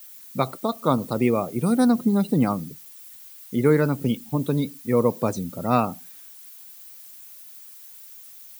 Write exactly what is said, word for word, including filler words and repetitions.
バックパッカーの旅はいろいろな国の人に会うんです。いろいろな国、本当にヨーロッパ人から